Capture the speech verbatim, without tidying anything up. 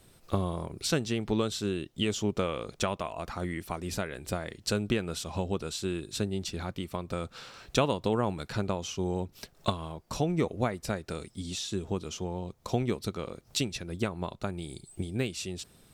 呃，圣经不论是耶稣的教导啊，他与法利赛人在争辩的时候，或者是圣经其他地方的教导，都让我们看到说，呃，空有外在的仪式，或者说空有这个敬虔的样貌，但你你内心